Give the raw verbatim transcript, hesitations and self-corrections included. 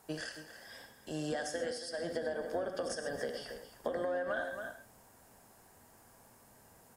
y hacer eso, salir del aeropuerto al cementerio. Por lo demás,